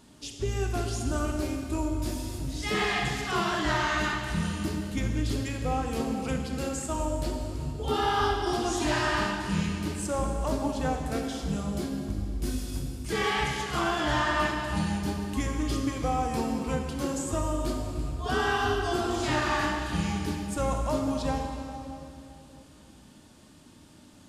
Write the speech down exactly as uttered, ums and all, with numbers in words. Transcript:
Śpiewasz z nami tu przedszkolaki, kiedy śpiewają grzeczne są łobuziaki, co o buziakach śnią. Przedszkolaki, kiedy śpiewają grzeczne są łobuziaki, co o buziakach